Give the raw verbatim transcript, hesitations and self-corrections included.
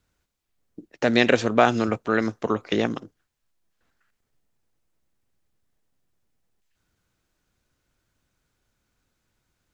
También resolvamos los problemas por los que llaman.